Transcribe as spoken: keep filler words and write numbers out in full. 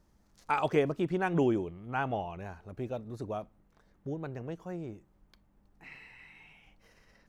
อ่ะโอเคเมื่อกี้พี่นั่งดูอยู่หน้ามอเนี่ยแล้วพี่ก็รู้สึกว่ามูดมันยังไม่ค่อย